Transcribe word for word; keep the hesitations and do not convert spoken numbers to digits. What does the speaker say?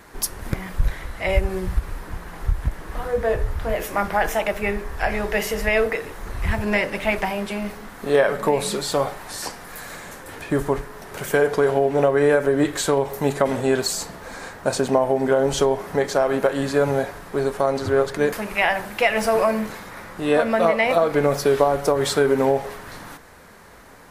Yeah. Um, what about playing it from my parts? Like, have you a real boost as well, having the, the crowd behind you? Yeah, of course. It's a it's, people prefer to play at home than away every week, so me coming here is this is my home ground, so it makes that a wee bit easier and with, with the fans as well. It's great. When you get a, get a result on, yeah, on Monday that, night. That would be not too bad. Obviously, we know